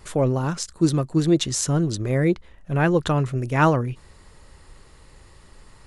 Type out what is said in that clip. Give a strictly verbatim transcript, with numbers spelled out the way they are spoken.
Before last, Kuzma Kuzmich's son was married, and I looked on from the gallery.